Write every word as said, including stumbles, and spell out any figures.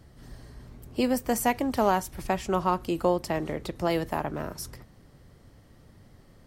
He was the second-to-last professional hockey goaltender to play without a mask.